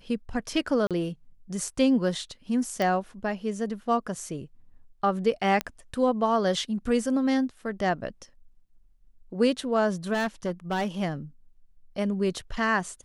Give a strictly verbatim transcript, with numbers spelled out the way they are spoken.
He particularly distinguished himself by his advocacy of the act to abolish imprisonment for debt, which was drafted by him and which passed